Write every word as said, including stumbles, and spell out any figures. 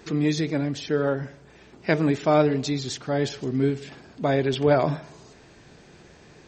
music, and I'm sure our Heavenly Father and Jesus Christ were moved by it as well.